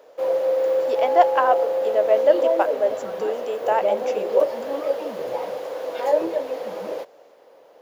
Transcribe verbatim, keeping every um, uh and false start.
He ended up in a random department doing data entry work.